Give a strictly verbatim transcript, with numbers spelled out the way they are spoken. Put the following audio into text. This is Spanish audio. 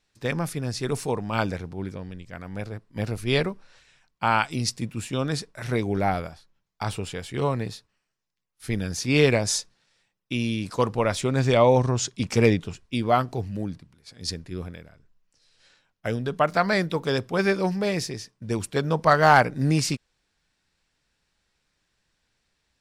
sistema financiero formal de República Dominicana. Me, re, me refiero a instituciones reguladas, asociaciones financieras y corporaciones de ahorros y créditos y bancos múltiples en sentido general. Hay un departamento que después de dos meses de usted no pagar ni siquiera